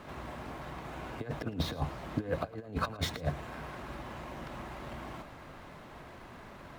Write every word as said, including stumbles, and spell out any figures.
やってるんですよ。で間にかまして